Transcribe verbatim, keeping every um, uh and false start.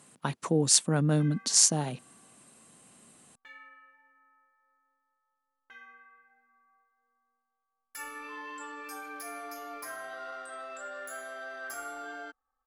I pause for a moment to say.